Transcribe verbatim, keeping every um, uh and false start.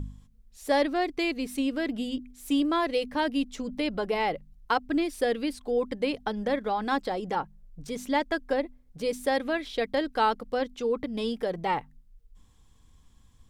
Server ते receiver गी सीमा रेखा गी छूह्‌ते बगैर अपने सर्विस कोर्ट दे अंदर रौह्‌ना चाहिदा जिसलै तक्कर जे सर्वर शटलकाक पर चोट नेईं करदा ऐ।